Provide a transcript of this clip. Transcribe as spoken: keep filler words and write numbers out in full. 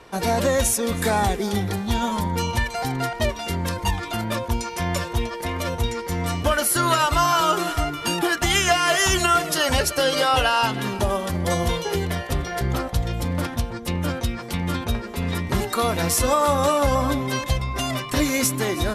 Nada de su cariño, por su amor, día y noche me estoy llorando. Mi corazón triste yo.